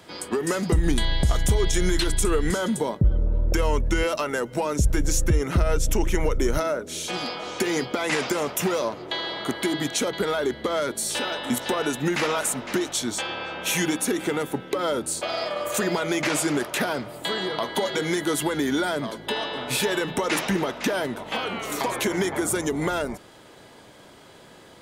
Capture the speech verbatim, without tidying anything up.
Remember me, I told you niggas to remember. They don't do it on their ones, they just stay in herds, talking what they heard. They ain't banging, they on Twitter, cause they be chirping like they birds. These brothers moving like some bitches, you they taking them for birds. Free my niggas in the can, I got them niggas when they land. Yeah, them brothers be my gang, fuck your niggas and your man.